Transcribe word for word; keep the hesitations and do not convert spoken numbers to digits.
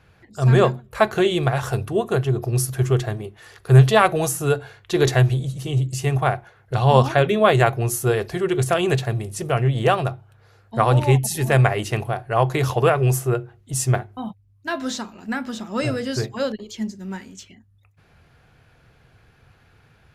呃，没有，他可以买很多个这个公司推出的产品，可能这家公司这个产品一天一千块，然后还有另外一家公司也推出这个相应的产品，基本上就是一样的，然后你可以继续再买一千块，然后可以好多家公司一起买。哦，那不少了，那不少了，我以为就所有的一天只能买一千。